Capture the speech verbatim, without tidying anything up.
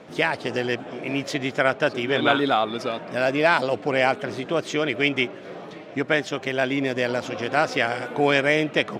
Chiacchiere delle inizi di trattative, sì, ma Al-Hilal, esatto. Nell'Al-Hilal oppure altre situazioni, quindi io penso che la linea della società sia coerente con